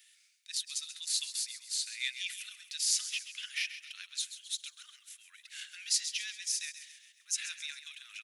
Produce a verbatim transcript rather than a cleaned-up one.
This was a little saucy, you'll say, and he flew into such a passion that I was forced to run for it, and Missus Jervis said it was happy I got out